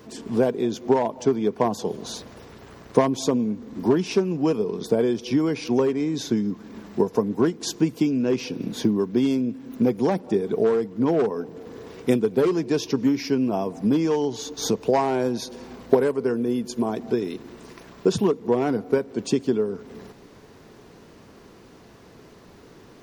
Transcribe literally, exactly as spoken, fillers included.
that is brought to the apostles from some Grecian widows, that is, Jewish ladies who were from Greek-speaking nations who were being neglected or ignored in the daily distribution of meals, supplies, whatever their needs might be. Let's look, Brian, at that particular